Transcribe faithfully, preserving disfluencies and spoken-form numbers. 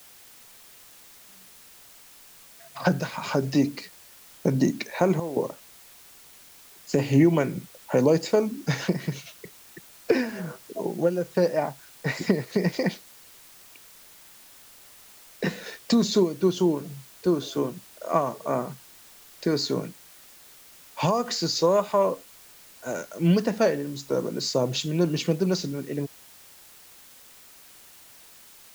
حد حديك حديك هل هو ذا هيومن هايلايت فيلم ولا الثائع؟ تو سون تو سون تو سون اه اه تو سون. هاكس الصراحة آه، متفائل للمستقبل الصراحة، مش من مش من ضمن الناس اللي